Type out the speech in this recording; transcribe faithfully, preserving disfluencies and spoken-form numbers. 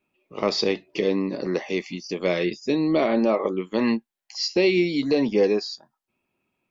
Ɣas akken lḥif yetbeɛ-iten, meɛna ɣelben-t s tayri yellan gar-asen.